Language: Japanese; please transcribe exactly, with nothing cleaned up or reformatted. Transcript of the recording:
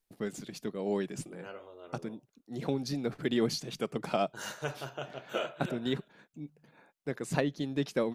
覚えする人が多いですね。なるほど、なるあと、にほど。日本人のふりをした人とか、あとに、なんか最近できたお